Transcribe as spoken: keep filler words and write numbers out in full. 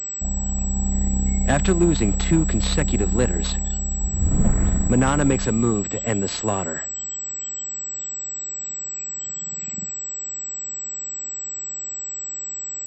After losing two consecutive litters, Manana makes a move to end the slaughter.